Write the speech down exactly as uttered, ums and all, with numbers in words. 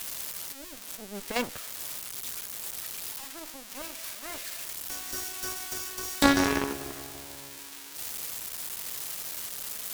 What do you think?